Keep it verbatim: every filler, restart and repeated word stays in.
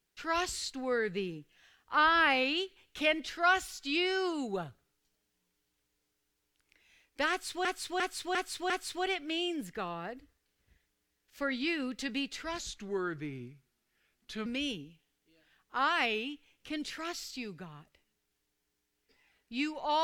trustworthy. I can trust you. That's what, that's what, that's what, that's what, that's what it means, God, for you to be trustworthy to me. Yeah. I can trust you, God. You all